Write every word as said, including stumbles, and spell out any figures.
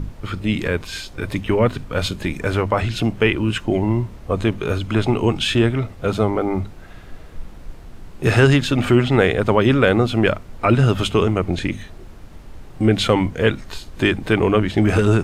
fordi at, at det gjorde det, altså det altså var bare helt som bagud i skolen, og det altså bliver sådan en ond cirkel. Altså man, jeg havde hele tiden følelsen af, at der var et eller andet, som jeg aldrig havde forstået i matematik, men som alt den, den undervisning vi havde